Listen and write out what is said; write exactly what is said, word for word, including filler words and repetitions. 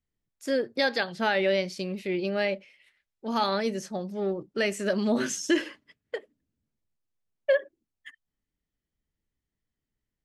这要讲出来有点心虚，因为我好像一直重复类似的模式。